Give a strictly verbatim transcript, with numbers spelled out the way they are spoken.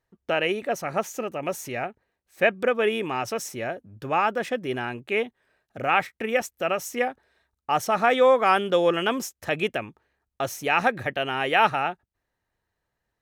नवदशोत्तरैकसहस्रतमस्य फेब्रुवरीमासस्य द्वादश दिनाङ्के राष्ट्रियस्तरस्य असहयोगान्दोलनं स्थगितम्, अस्याः घटनायाः